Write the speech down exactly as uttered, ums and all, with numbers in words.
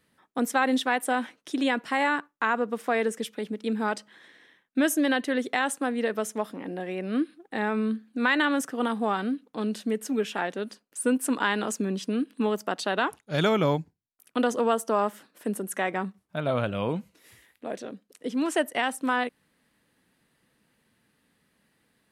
Und zwar den Schweizer Kilian Payer. Aber bevor ihr das Gespräch mit ihm hört, müssen wir natürlich erstmal wieder übers Wochenende reden. Ähm, mein Name ist Corinna Horn und mir zugeschaltet sind zum einen aus München Moritz Batscheider. Hallo, hallo. Und aus Oberstdorf Vincent Skeiger. Hallo, hallo. Leute, ich muss jetzt erstmal